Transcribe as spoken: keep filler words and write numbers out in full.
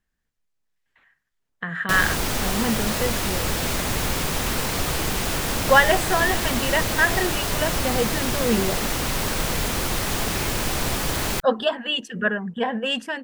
Ajá, vamos entonces bien. ¿Cuáles son las mentiras más ridículas que has hecho en tu vida? O que has dicho, perdón, que has dicho en